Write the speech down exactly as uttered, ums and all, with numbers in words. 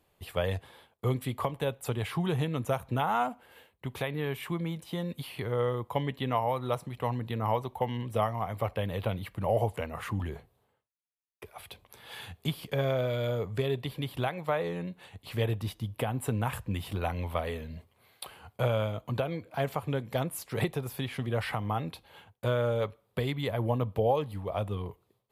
weil irgendwie kommt er zu der Schule hin und sagt, na, du kleine Schulmädchen, ich äh, komme mit dir nach Hause, lass mich doch mit dir nach Hause kommen, sagen wir einfach deinen Eltern, ich bin auch auf deiner Schule. Ich äh, werde dich nicht langweilen, ich werde dich die ganze Nacht nicht langweilen. Äh, und dann einfach eine ganz straighte, das finde ich schon wieder charmant, äh, Baby, I wanna ball you, also